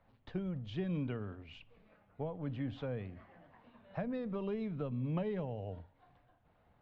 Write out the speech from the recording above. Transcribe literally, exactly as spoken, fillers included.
two genders, what would you say? How many believe the male